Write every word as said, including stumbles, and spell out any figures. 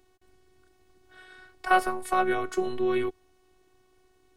他曾发表众多有